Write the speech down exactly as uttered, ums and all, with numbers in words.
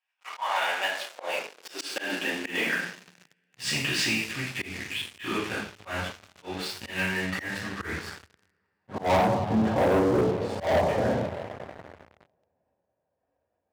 Climax point suspended in midair. I seemed to see three figures, two of them clasped close in an intense embrace. Long and tall.